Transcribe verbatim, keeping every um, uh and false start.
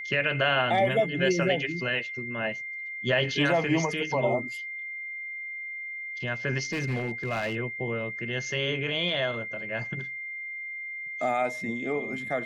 que era da, do Ah, eu mesmo já vi, eu universo ali já de vi. Flash e tudo mais. E aí Eu tinha a já vi umas Felicity Smoke. temporadas. Tinha a Felicity Smoke lá. E eu, pô, eu queria ser Egren ela, tá ligado? Ah, sim. Eu, eu- cara,